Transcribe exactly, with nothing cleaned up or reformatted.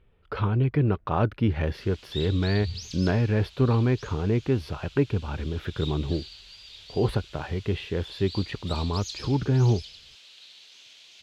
کھانے کے نقاد کی حیثیت سے میں نئے ریستوراں میں کھانے کے ذائقے کے بارے میں فکر مند ہوں۔ ہو سکتا ہے کہ شیف سے کچھ اقدامات چھوٹ گئے ہوں۔